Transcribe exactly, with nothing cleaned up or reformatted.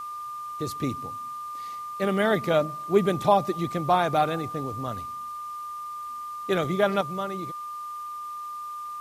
His people. In America, we've been taught that you can buy about anything with money. You know, if you got enough money, you can